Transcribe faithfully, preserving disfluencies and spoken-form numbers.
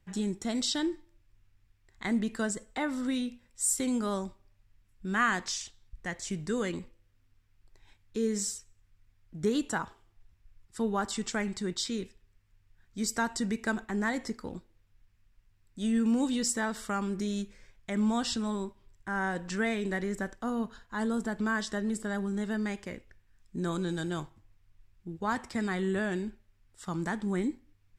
the intention, and because every single match that you're doing is data for what you're trying to achieve. You start to become analytical. You move yourself from the emotional uh, drain that is that, oh, I lost that match, that means that I will never make it. No, no, no, no. What can I learn from that win?